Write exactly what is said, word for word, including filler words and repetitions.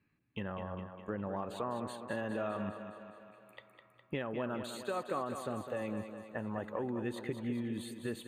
you know, I've written a lot of songs, and um, you know, when I'm stuck on something and I'm like, oh, this could use this